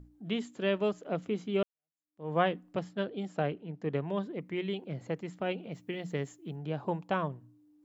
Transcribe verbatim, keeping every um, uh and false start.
These travels aficionados provide personal insight into the most appealing and satisfying experiences in their hometown.